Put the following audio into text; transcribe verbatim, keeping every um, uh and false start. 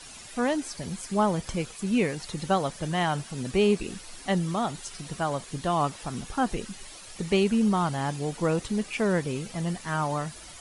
For instance, while it takes years to develop the man from the baby, and months to develop the dog from the puppy, the baby monad will grow to maturity in an hour.